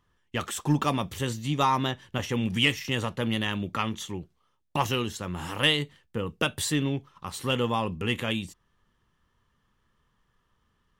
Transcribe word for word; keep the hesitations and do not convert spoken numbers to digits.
jak s klukama přezdíváme našemu věčně zatemněnému kanclu. Pařil jsem hry, pil pepsinu a sledoval blikající